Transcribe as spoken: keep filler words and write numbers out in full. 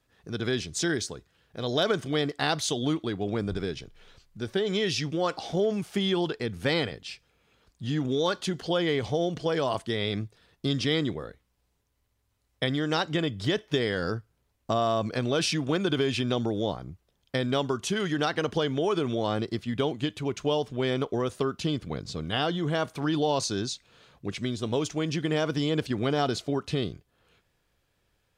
in the division. Seriously. An eleventh win absolutely will win the division. The thing is, you want home field advantage. You want to play a home playoff game in January. And you're not going to get there um, unless you win the division, number one. And number two, you're not going to play more than one if you don't get to a twelfth win or a thirteenth win. So now you have three losses, which means the most wins you can have at the end if you win out is fourteen.